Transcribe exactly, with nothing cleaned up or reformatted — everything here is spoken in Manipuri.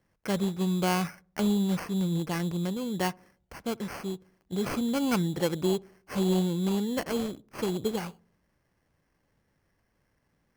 ꯀꯔꯤꯒꯨꯝꯕ ꯑꯩ ꯉꯁꯤ ꯅꯨꯃꯤꯗꯥꯡꯒꯤ ꯃꯅꯨꯡꯗ ꯊꯕꯛ ꯑꯁꯤ ꯂꯣꯏꯁꯤꯟꯕ ꯉꯝꯗ꯭ꯔꯕꯗꯤ ꯍꯌꯦꯡ ꯃꯦꯝꯅ ꯑꯩ ꯆꯩꯕ ꯌꯥꯏ꯫